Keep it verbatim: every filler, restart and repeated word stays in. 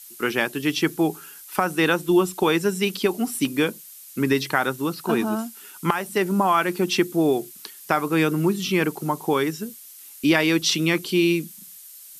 projeto de, tipo, fazer as duas coisas e que eu consiga me dedicar às duas coisas. Uhum. Mas teve uma hora que eu, tipo, tava ganhando muito dinheiro com uma coisa. E aí eu tinha que